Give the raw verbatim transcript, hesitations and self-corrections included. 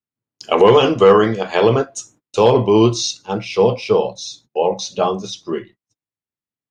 A woman wearing a helmet, tall boots and short shorts walks down the street.